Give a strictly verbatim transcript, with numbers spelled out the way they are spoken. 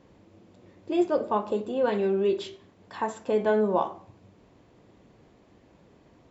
please look for Katie when you reach Cuscaden Walk